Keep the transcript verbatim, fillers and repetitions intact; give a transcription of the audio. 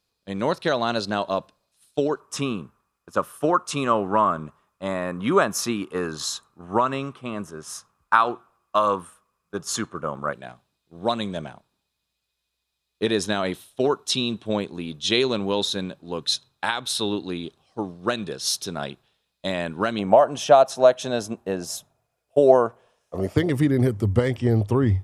And North Carolina is now up fourteen. It's a fourteen oh run, and U N C is running Kansas out of the Superdome right now, running them out. It is now a fourteen-point lead. Jalen Wilson looks absolutely horrendous tonight, and Remy Martin's shot selection is is poor. I mean, think if he didn't hit the bank in three.